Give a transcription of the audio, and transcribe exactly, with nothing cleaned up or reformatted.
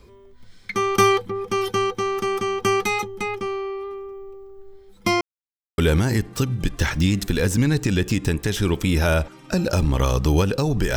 علماء الطب بالتحديد في الأزمنة التي تنتشر فيها الأمراض والأوبئة.